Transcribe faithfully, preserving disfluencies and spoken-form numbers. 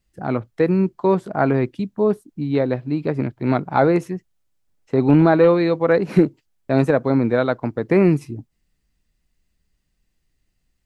a los técnicos, a los equipos y a las ligas, si no estoy mal. A veces, según mal he oído por ahí, también se la pueden vender a la competencia.